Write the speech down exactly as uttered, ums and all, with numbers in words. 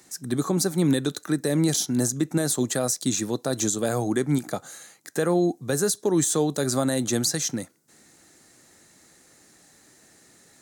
kdybychom se v něm nedotkli téměř nezbytné součásti života jazzového hudebníka, kterou bezesporu jsou takzvané jam sessiony.